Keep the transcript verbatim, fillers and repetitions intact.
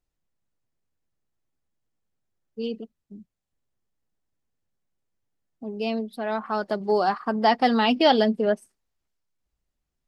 ايه ده؟ جامد بصراحة. طب حد اكل معاكي ولا انتي بس؟